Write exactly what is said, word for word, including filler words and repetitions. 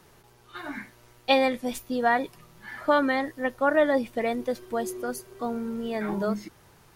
En el festival, Homer recorre los diferentes puestos comiendo.